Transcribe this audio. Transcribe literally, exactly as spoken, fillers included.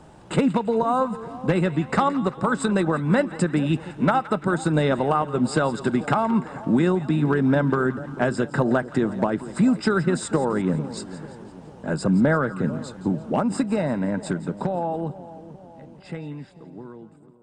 capable of. They have become the person they were meant to be, not the person they have allowed themselves to become, will be remembered as a collective by future historians as Americans who once again answered the call and changed the world.